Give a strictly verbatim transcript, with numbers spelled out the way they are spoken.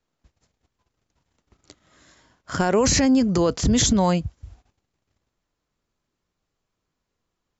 хороший анекдот смешной